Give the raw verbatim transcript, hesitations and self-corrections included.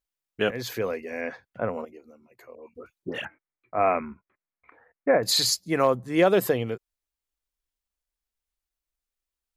Yep. I just feel like, eh, I don't want to give them my code. But yeah. Um, yeah, it's just, you know, the other thing that